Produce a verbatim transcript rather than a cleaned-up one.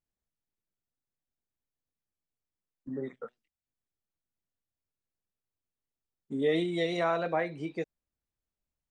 बिल्कुल। यही यही हाल है भाई, घी के